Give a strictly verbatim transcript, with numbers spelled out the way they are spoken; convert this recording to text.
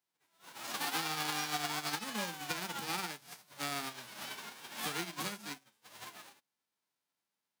that applies uh, for eating pussy.